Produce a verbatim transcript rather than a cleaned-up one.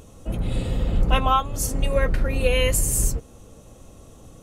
My mom's newer Prius.